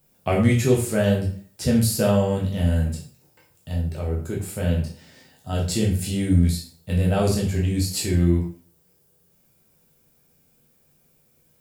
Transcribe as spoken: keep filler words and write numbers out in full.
our mutual friend Tim Stone and and our good friend uh, Jim Fuse. And then I was introduced to